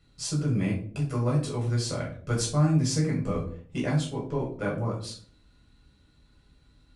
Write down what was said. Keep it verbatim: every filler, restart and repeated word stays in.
So the mate get the lights over the side, but spying the second boat, he asked what boat that was.